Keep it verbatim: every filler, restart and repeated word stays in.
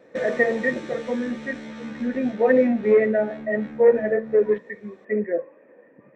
Attended performances including one in Vienna and four had a service to do singer.